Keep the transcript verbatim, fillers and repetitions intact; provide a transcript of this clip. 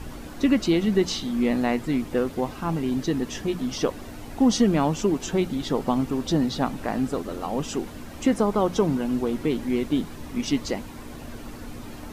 这个节日的起源来自于德国哈姆林镇的吹笛手。故事描述吹笛手帮助镇上赶走了老鼠，却遭到众人违背约定，于是展